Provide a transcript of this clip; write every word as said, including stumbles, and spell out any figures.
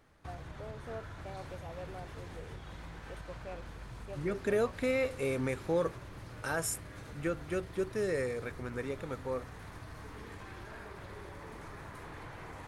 Todo eso tengo que saberlo antes de, de escoger ciertos Yo creo temas. que eh, mejor haz, yo, yo, yo te recomendaría que mejor